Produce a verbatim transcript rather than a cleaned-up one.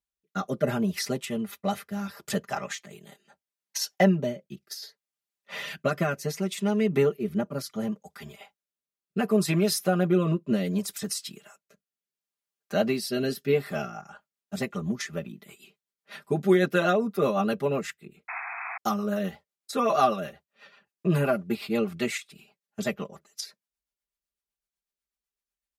a otrhaných slečen v plavkách před Karlštejnem. Z M B X. Plakát se slečnami byl i v naprasklém okně. Na konci města nebylo nutné nic předstírat. Tady se nespěchá, řekl muž ve výdeji. Kupujete auto a ne ponožky. Ale, co ale? Nerad bych jel v dešti, řekl otec.